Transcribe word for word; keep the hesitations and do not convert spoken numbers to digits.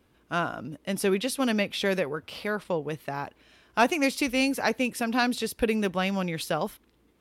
Um, and so we just want to make sure that we're careful with that. I think there's two things. I think sometimes just putting the blame on yourself